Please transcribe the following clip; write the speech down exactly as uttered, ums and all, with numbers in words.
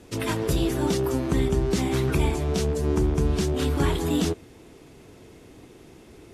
Cattivo come perché mi guardi